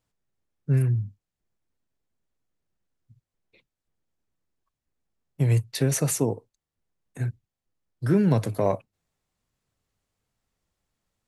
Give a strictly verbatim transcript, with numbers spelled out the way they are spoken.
うん。え、めっちゃ良さそう。え、群馬とか、